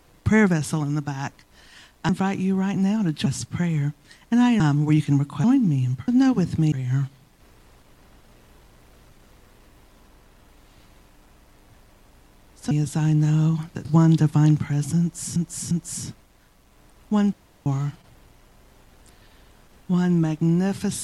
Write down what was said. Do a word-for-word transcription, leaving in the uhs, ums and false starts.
prayer vessel in the back. I invite you right now to just prayer. And I um where you can request join me and know with me prayer. So as I know that one divine presence, one power, one magnificent